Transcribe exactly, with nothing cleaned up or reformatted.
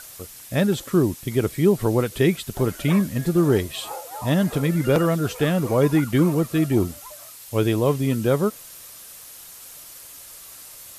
and his crew to get a feel for what it takes to put a team into the race, and to maybe better understand why they do what they do, why they love the endeavor,